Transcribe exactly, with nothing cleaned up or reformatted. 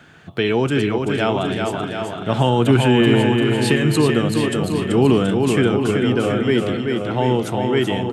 北欧这几个国家玩，然后就是先坐的那种游轮去了隔壁的瑞典，然后从瑞典